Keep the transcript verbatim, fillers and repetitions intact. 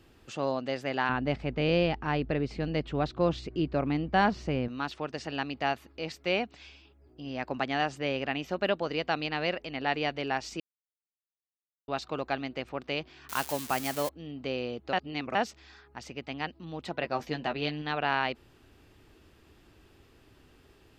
Incluso desde la D G T hay previsión de chubascos y tormentas eh, más fuertes en la mitad este y acompañadas de granizo, pero podría también haber en el área de las chubasco localmente fuerte acompañado de tormentas, así que tengan mucha precaución. También habrá